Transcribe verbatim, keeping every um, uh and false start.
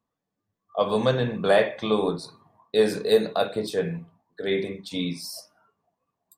A woman in black clothes is in a kitchen, grating cheese.